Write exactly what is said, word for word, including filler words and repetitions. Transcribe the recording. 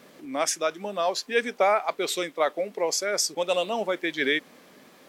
na cidade de Manaus e evitar a pessoa entrar com um processo quando ela não vai ter direito.